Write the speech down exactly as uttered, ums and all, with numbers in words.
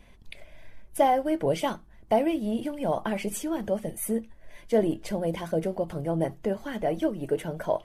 在微博上，白瑞怡拥有二十七万多粉丝，这里成为她和中国朋友们对话的又一个窗口。